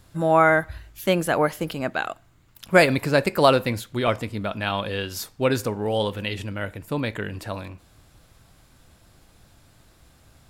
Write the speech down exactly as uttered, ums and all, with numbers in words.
more things that we're thinking about. Right, and because I think a lot of the things we are thinking about now is what is the role of an Asian American filmmaker in telling